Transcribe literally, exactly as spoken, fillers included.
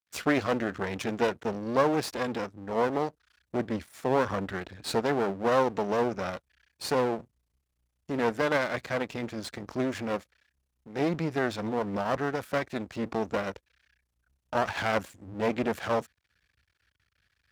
three hundred range, and the, the lowest end of normal would be four hundred. So they were well below that. So, you know, then I, I kind of came to this conclusion of maybe there's a more moderate effect in people that uh, have negative health.